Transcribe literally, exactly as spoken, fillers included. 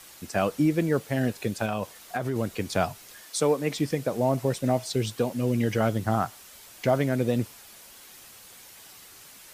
can tell. Even your parents can tell. Everyone can tell. So what makes you think that law enforcement officers don't know when you're driving high? Driving under the